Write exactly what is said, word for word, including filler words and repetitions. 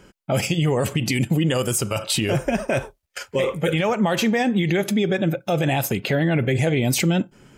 Oh, you are. We do. We know this about you. Well, but you know what? Marching band, you do have to be a bit of, of an athlete. Carrying around a big, heavy instrument.